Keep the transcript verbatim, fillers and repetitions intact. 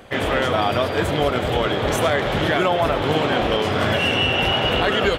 Nah, no, it's more than forty. It's like, you don't want to ruin it, though, man. I give you a